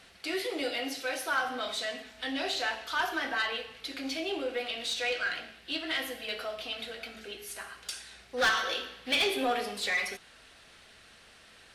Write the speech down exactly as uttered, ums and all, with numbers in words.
Due to Newton's first law of motion, inertia caused my body to continue moving in a straight line, even as the vehicle came to a complete stop. Luckily, Mitten's motor's insurance was